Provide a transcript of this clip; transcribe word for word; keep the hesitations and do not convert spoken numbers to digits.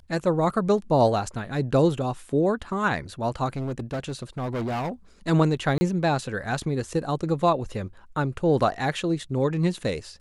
at the Rocker-Built Ball last night. I dozed off four times while talking with the Duchess of Snargle Yao, and when the Chinese ambassador asked me to sit out the gavotte with him, I'm told I actually snored in his face.